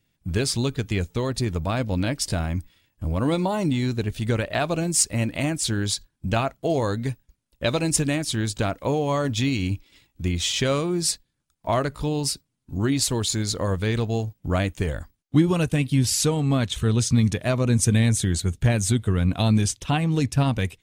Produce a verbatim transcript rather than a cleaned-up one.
this look at the authority of the Bible next time. I want to remind you that if you go to evidence and answers dot org, evidence and answers dot org, these shows, articles, resources are available right there. We want to thank you so much for listening to Evidence and Answers with Pat Zukeran on this timely topic